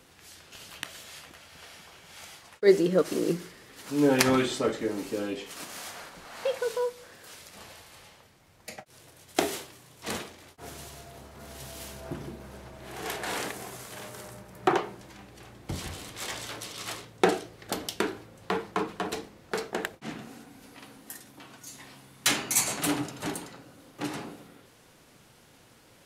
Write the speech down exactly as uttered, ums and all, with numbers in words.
Or is he helping you? No, he always just likes getting in the cage. Hey, Coco.